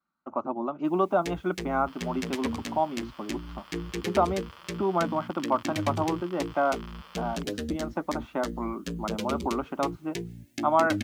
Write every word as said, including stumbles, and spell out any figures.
কথা বললাম। এগুলোতে আমি আসলে পেঁয়াজ, মরিচ এগুলো খুব কম ইউজ করি, বুঝছো? কিন্তু আমি একটু মানে তোমার সাথে ভর্তা নিয়ে কথা বলতে যে একটা আ এক্সপেরিয়েন্স এর কথা শেয়ার কর মানে মনে পড়ল। সেটা হচ্ছে যে আমার